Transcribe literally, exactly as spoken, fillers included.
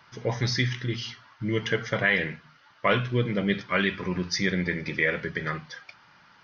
offensichtlich nur Töpfereien, bald wurden damit alle produzierenden Gewerbe benannt.